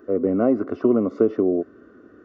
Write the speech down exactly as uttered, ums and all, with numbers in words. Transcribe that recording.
בעיניי זה קשור לנושא שהוא